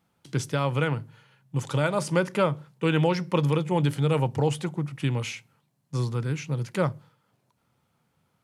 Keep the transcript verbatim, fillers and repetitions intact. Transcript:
спестява време. Но в крайна сметка той не може предварително да дефинира въпросите, които ти имаш да зададеш, нали така?